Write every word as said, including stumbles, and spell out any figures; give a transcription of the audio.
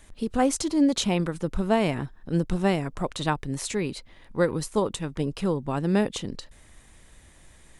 He placed it in the chamber of the purveyor, and the purveyor propped it up in the street, where it was thought to have been killed by the merchant.